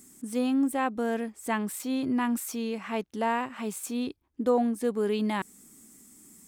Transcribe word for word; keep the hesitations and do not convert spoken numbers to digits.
जें जाबोर जांसि नांसि हायद्ला हायसि दं जोबोरैना.